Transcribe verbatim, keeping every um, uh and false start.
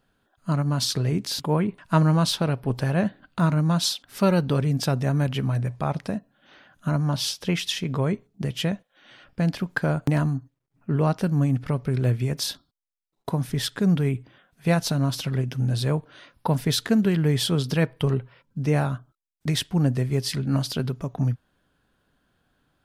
Am rămas slăiți, goi, am rămas fără putere, am rămas fără dorința de a merge mai departe, am rămas triști și goi. De ce? Pentru că ne-am luat în mâini propriile vieți, confiscându-i viața noastră lui Dumnezeu, confiscându-i lui Iisus dreptul de a dispune de viețile noastre după cum îi